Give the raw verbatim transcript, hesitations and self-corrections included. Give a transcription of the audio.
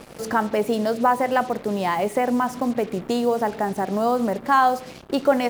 Los campesinos va a ser la oportunidad de ser más competitivos, alcanzar nuevos mercados y con eso